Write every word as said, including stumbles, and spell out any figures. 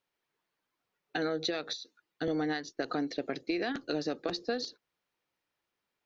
En els jocs anomenats de contrapartida, les apostes